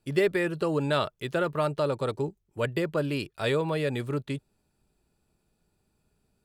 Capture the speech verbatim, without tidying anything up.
ఇదే పేరుతో ఉన్న ఇతర ప్రాంతాల కొరకు వడ్డేపల్లి అయోమయ నివృత్తి